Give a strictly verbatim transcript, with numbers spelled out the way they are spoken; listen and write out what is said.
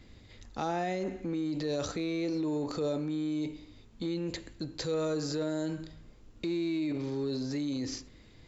I meet he looked me in the eyes.